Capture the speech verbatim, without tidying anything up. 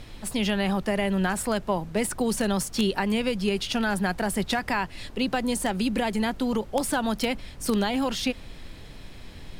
Zasneženého terénu naslepo, bez skúseností a nevedieť, čo nás na trase čaká, prípadne sa vybrať na túru o samote, sú najhoršie.